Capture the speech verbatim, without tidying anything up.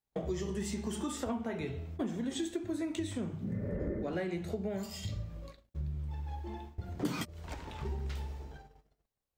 Aujourd'hui c'est couscous, ferme ta gueule. Je voulais juste te poser une question. Voilà, il est trop bon, hein.